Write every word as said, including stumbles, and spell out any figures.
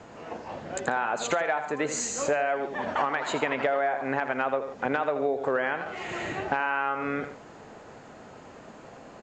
Uh, straight after this, uh, I'm actually going to go out and have another another walk around. Um,